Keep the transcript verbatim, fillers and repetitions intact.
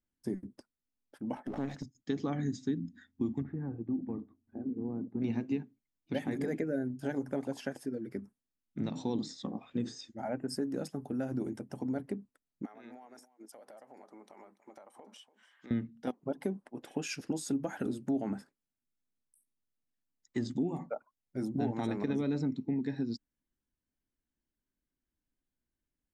صيد في البحر تطلع الأحمر. رحلة تطلع رحلة الصيد ويكون فيها هدوء برضه، فاهم؟ اللي هو الدنيا هادية، مفيش احنا كده حاجة. كده انت شكلك كده ما طلعتش رحلة صيد قبل كده. لا خالص الصراحة، نفسي. رحلات الصيد دي اصلا كلها هدوء، انت بتاخد مركب مع مم. مجموعة مثلا سواء تعرفهم او ما ما- ما تعرفهمش. مم. تاخد مركب وتخش في نص البحر اسبوع مثلا. أسبوع؟ لا، ده اسبوع أنت على مثلا كده بقى قصدي. لازم تكون مجهز.